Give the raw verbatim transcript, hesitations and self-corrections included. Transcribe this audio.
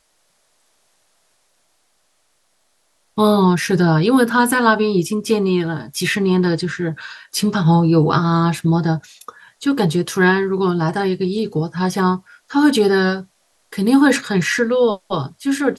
哦，是的，因为他在那边已经建立了几十年的，就是亲朋好友啊什么的，就感觉突然如果来到一个异国他乡，他会觉得肯定会是很失落，就是